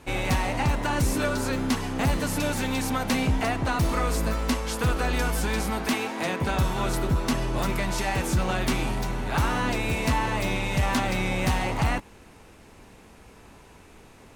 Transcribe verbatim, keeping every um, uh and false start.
Это слезы, это слезы, не смотри, это просто что-то льется изнутри, это воздух, он кончается, лови. Ай-яй-яй-яй.